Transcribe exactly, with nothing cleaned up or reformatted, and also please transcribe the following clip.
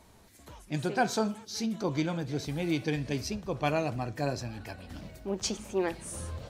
En total sí. son cinco kilómetros y medio y treinta y cinco paradas marcadas en el camino. Muchísimas.